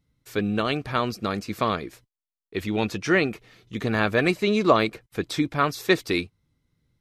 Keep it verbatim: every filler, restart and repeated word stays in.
for nine pounds ninety-five. If you want a drink, you can have anything you like for two pounds fifty.